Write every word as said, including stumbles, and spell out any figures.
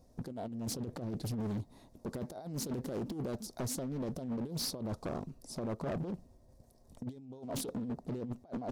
berkenaan dengan sedekah itu sendiri. Perkataan sedekah itu asalnya datang dari sedekah. Sedekah apa? Dia membawa maksud kepada empat